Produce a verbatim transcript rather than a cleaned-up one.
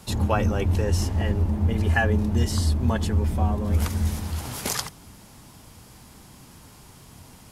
quite like this, and maybe having this much of a following.